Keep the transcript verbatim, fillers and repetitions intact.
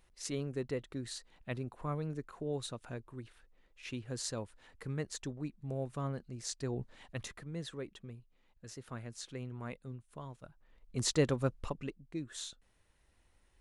Seeing the dead goose, and inquiring the cause of her grief, she herself commenced to weep more violently still, and to commiserate me, as if I had slain my own father, instead of a public goose.